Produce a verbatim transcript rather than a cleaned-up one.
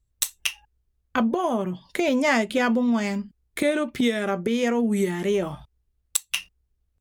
Aboro kï ï nyaï kï abongwën kelo pyerabïrö wie arïö.